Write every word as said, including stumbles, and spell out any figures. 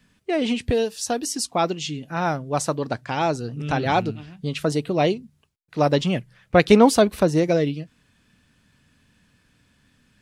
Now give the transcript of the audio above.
E aí a gente, sabe esses quadros de, ah, o assador da casa, entalhado, uhum. e a gente fazia aquilo lá e aquilo lá dá dinheiro. Pra quem não sabe o que fazer, galerinha,